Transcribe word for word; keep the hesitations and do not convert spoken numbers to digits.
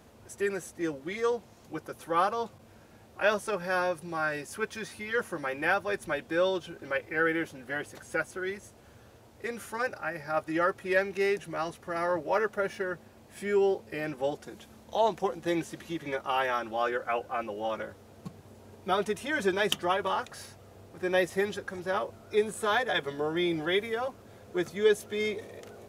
stainless steel wheel with the throttle. I also have my switches here for my nav lights, my bilge, and my aerators and various accessories. In front I have the R P M gauge, miles per hour, water pressure, fuel, and voltage. All important things to be keeping an eye on while you're out on the water. Mounted here is a nice dry box with a nice hinge that comes out. Inside I have a marine radio with U S B